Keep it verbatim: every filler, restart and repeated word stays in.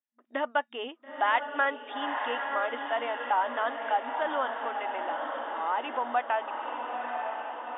ಹಬ್ಬಕ್ಕೆ Batman theme cake ಮಾಡಿಸ್ತಾರೆ ಅಂತ ನಾನು ಕನ್ಸಲ್ಲೂ ಅನ್ಕೊಂಡಿರ್ಲಿಲ್ಲ. ಭಾರಿ ಬೊಂಬಾಟಾಗಿತ್ತು.